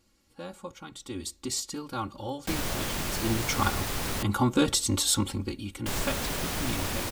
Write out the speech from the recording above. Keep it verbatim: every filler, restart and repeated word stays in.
Therefore, trying to do is distill down all the information in the trial and convert it into something that you can effectively communicate.